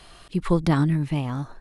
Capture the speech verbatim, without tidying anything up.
He pulled down her veil.